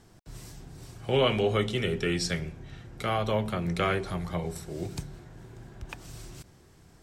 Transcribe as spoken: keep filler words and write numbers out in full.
好耐冇去堅尼地城加多近街探舅父